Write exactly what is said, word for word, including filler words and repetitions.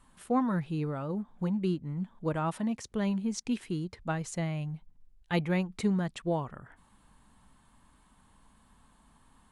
Former hero, when beaten, would often explain his defeat by saying, "I drank too much water."